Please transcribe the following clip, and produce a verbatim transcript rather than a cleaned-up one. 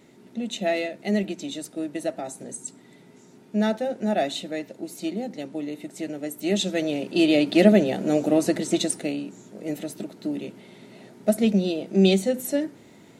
включая энергетическую безопасность. НАТО наращивает усилия для более эффективного сдерживания и реагирования на угрозы критической инфраструктуре. В последние месяцы